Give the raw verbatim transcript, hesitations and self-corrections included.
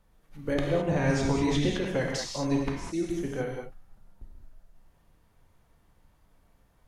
Background has holistic effects on the perceived figure.